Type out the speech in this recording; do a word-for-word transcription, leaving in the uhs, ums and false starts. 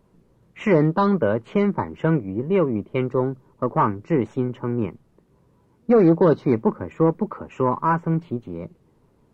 世人当得千返生于六欲天中，何况至心称念。又于过去不可说不可说阿僧祇劫，